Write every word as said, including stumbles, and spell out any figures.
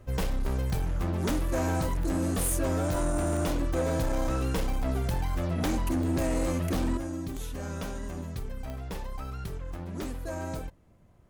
Without the sunburn, we can make a moonshine. Without